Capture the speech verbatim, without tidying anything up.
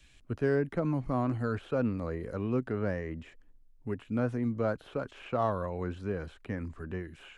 But there had come upon her suddenly a look of age, which nothing but such sorrow as this can produce.